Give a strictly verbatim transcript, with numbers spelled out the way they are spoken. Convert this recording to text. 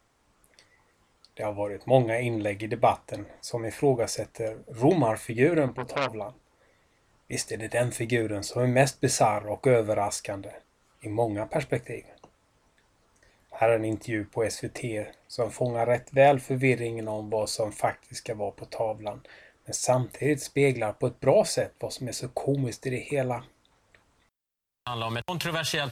Det har varit många inlägg i debatten som ifrågasätter romarfiguren på tavlan. Visst är det den figuren som är mest bizarr och överraskande i många perspektiv. Här är en intervju på S V T som fångar rätt väl förvirringen om vad som faktiskt ska vara på tavlan, men samtidigt speglar på ett bra sätt vad som är så komiskt i det hela. Det handlar om ett kontroversiellt